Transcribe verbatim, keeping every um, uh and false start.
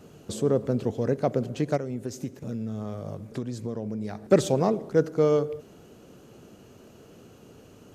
Măsură pentru Horeca, pentru cei care au investit în uh, turism în România. Personal, cred că